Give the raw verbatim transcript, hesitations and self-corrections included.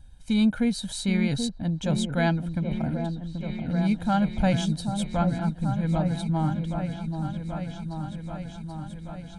The increase of serious and just ground of complaint. A new kind of patience had sprung up in her mother's mind.